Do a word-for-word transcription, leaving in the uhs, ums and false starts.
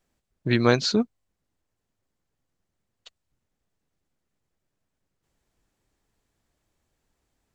Wie meinst du?